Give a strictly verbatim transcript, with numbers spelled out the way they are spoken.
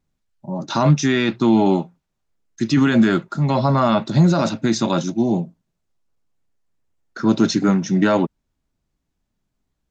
어, 다음 주에 또 뷰티 브랜드 큰 거 하나 또 행사가 잡혀 있어가지고 그것도 지금 준비하고